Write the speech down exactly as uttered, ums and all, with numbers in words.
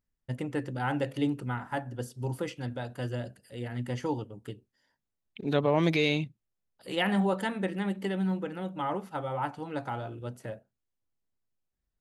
انك انت تبقى عندك لينك مع حد بس بروفيشنال بقى كذا، يعني كشغل وكده. ده برامج ايه؟ يعني هو كان برنامج كده منهم، برنامج معروف، هبقى ابعتهم لك على الواتساب.